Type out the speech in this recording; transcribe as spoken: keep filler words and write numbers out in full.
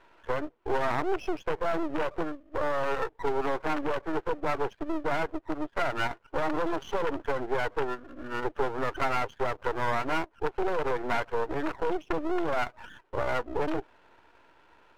و هەمووشش تەکانی زیاتر کۆبوونەوەکان زیاتر لەسەر دابەشکردنی داهاتی کوردستانە و ئەمڕۆمە شەڕم چۆن زیاتر لە کۆبوونەوەکان ئاشکرا بکەنەوەوانە وەکو لەوە ڕێک ناکەوە بینە خۆی شتێک نییە